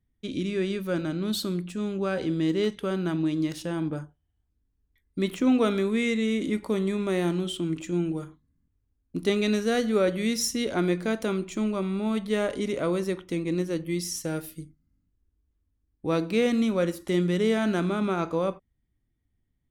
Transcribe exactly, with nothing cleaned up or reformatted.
iliyoiva na nusu mchungwa imeletwa na mwenye shamba. Michungwa miwili iko nyuma ya nusu mchungwa. Mtengenezaji wa juisi amekata mchungwa mmoja ili aweze kutengeneza juisi safi. Wageni walitembelea na mama akawapa